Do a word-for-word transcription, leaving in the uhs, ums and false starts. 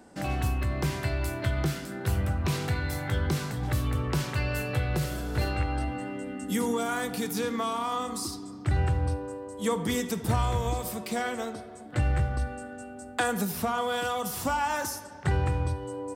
You anchored in my arms, you beat the power of a cannon, and the fire went out fast.